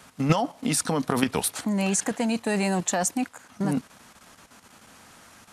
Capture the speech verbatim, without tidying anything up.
но искаме правителство. Не искате нито един участник?